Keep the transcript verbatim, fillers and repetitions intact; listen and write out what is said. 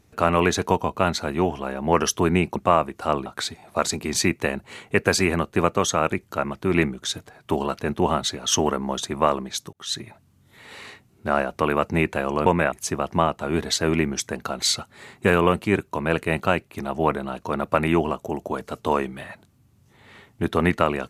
Kaan oli se koko kansan juhla ja muodostui niin kuin paavit halliksi, varsinkin siten, että siihen ottivat osaa rikkaimmat ylimykset, tuhlaten tuhansia suuremmoisiin valmistuksiin. Ne ajat olivat niitä, jolloin komeatsivat maata yhdessä ylimysten kanssa ja jolloin kirkko melkein kaikkina vuoden aikoina pani juhlakulkueita toimeen. Nyt on Italia